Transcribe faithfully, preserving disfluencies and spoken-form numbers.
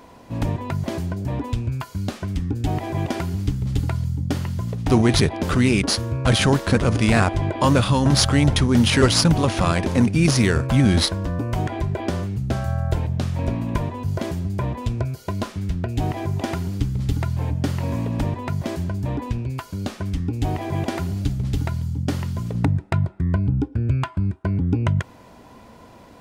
The widget creates a shortcut of the app on the home screen to ensure simplified and easier use.